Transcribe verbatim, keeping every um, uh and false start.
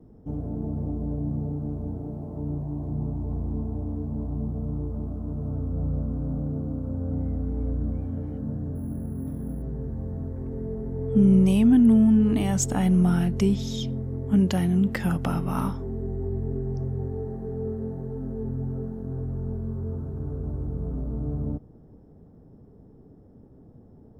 Nehme nun erst einmal dich und deinen Körper wahr.